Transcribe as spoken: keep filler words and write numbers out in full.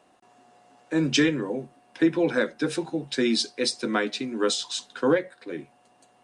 In general, people have difficulties estimating risks correctly.